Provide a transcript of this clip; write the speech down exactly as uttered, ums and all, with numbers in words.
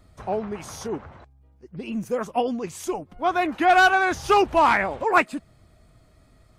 Only soup. It means there's only soup. Well then get out of the soup aisle! Alright, you...